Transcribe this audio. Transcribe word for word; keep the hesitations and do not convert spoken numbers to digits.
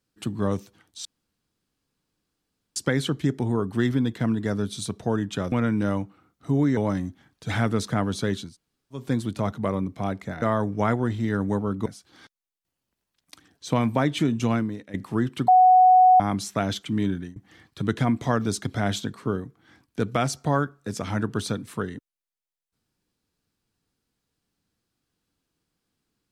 to growth, space for people who are grieving to come together to support each other. We want to know who we are going to have those conversations. All the things we talk about on the podcast are why we're here, where we're going. So I invite you to join me at grief to growth dot com slash community to become part of this compassionate crew. The best part, it's one hundred percent free.